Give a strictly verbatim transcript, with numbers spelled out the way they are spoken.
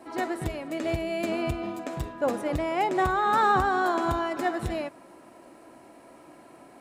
जब से मिले तो से नैना जब से